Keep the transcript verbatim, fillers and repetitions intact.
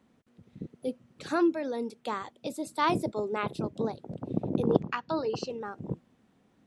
The Cumberland Gap is a sizable natural break in the Appalachian Mountains.